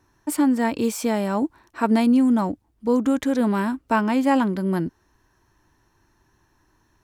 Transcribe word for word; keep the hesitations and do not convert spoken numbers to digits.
सानजा एशियायाव हाबनायनि उनाव बौद्ध धोरोमा बाङाइ जालांदोंमोन।